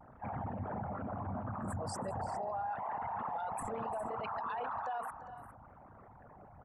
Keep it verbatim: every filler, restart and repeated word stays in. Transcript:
そしてここは松井が出てきた。空いた